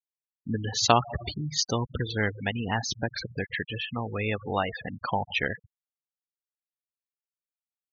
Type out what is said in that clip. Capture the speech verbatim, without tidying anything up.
The Nausacpi still preserve many aspects of their traditional way of life and culture.